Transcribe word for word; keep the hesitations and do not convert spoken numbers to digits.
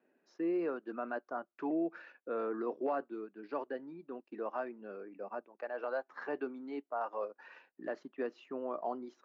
C'est euh, demain matin tôt euh, le roi de, de Jordanie, donc il aura, une, il aura donc un agenda très dominé par euh, la situation en Israël.